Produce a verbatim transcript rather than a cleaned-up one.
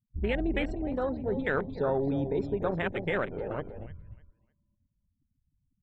The enemy basically knows we're here, so we basically don't have to care anymore.